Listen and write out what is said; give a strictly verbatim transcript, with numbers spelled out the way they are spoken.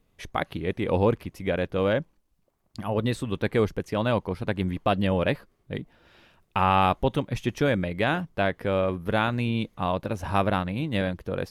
špaky, tie ohorky cigaretové a odnesú do takého špeciálneho koša, tak im vypadne orech. Hej. A potom ešte čo je mega, tak vrany, a teraz havrany, neviem, ktoré